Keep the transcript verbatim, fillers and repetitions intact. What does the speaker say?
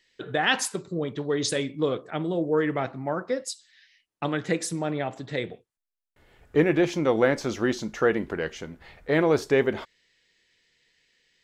That's the point to where you say, look, I'm a little worried about the markets. I'm going to take some money off the table. In addition to Lance's recent trading prediction, analyst David